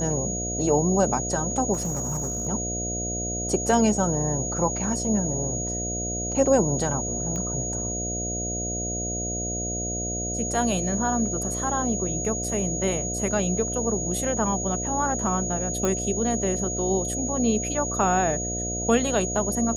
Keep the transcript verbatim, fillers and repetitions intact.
이 업무에 맞지 않다고 생각을 하거든요. 직장에서는 그렇게 하시면은 태도의 문제라고 생각합니다. 직장에 있는 사람들도 다 사람이고 인격체인데 제가 인격적으로 무시를 당하거나 평화를 당한다면 저의 기분에 대해서도 충분히 피력할 권리가 있다고 생각.